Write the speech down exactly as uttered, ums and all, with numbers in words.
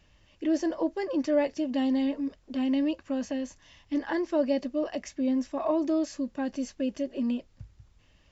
It was an open interactive dynam dynamic process, an unforgettable experience for all those who participated in it.